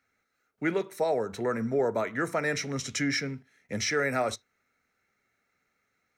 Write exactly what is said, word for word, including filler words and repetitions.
We look forward to learning more about your financial institution and sharing how it's